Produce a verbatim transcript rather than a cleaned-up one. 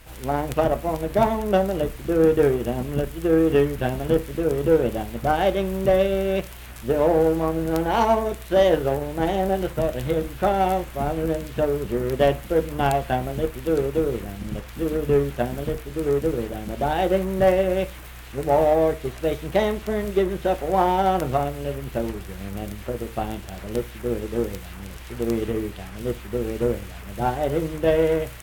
Long flat upon the ground, I'm a let you do it, do it, I'm a let you do it, do it, I'm a let you do it, do it, on the biting day. The old woman run out, says old man, and I thought he'd cry, father and soldier, dead for the night, I'm a let you do it, do it, I'm a let you do it, do it, I'm a let you do it, do it, on the biting day. The war to station camper and give himself a while, and find a living soldier, and then for the fine, I'm a let you do it, do it, I'm a let you do it, do it, I'm a let you do it, do it, on the biting day.